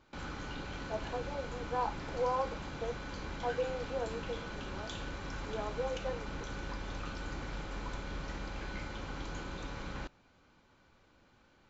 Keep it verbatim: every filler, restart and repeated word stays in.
La troisième Visa World Fest organisée en Italie du Nord est un véritable succès.